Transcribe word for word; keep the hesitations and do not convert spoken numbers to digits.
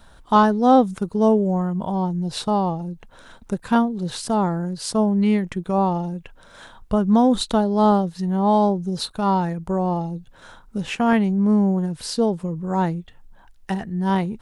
I love the glowworm on the sod, the countless stars so near to God, but most I loved in all the sky abroad the shining moon of silver bright at night.